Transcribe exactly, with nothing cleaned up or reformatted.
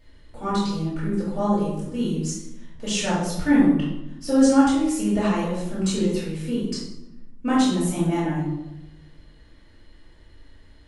quantity and improve the quality of the leaves, the shrub is pruned so as not to exceed the height of from two to three feet, much in the same manner